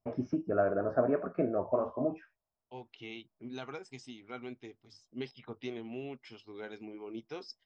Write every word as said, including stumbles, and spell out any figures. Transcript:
X sitio, la verdad no sabría porque no conozco mucho. Ok, la verdad es que sí, realmente, pues México tiene muchos lugares muy bonitos